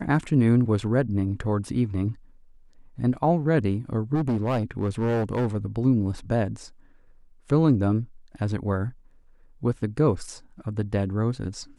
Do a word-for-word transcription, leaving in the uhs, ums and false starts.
Afternoon was reddening towards evening, and already a ruby light was rolled over the bloomless beds, filling them, as it were, with the ghosts of the dead roses.